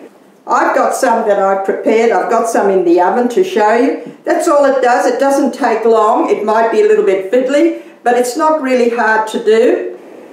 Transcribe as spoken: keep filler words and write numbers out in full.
I've got some that I've prepared. I've got some in the oven to show you. That's all it does. It doesn't take long. It might be a little bit fiddly, but it's not really hard to do.